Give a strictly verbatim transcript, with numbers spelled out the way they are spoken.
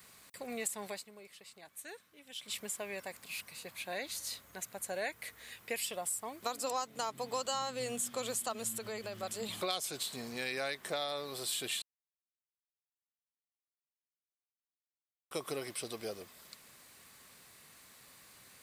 U mnie są właśnie moi chrześniacy i wyszliśmy sobie tak troszkę się przejść na spacerek. Pierwszy raz są. Bardzo ładna pogoda, więc korzystamy z tego jak najbardziej. Klasycznie, nie? Jajka ze chrześcijanami. Kroki przed obiadem.